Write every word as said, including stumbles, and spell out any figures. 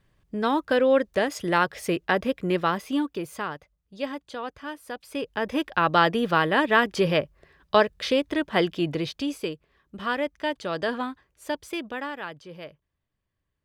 नौ करोड़ दस लाख से अधिक निवासियों के साथ यह चौथा सबसे अधिक आबादी वाला राज्य है और क्षेत्रफल की दृष्टि से भारत का चौदहवां सबसे बड़ा राज्य है।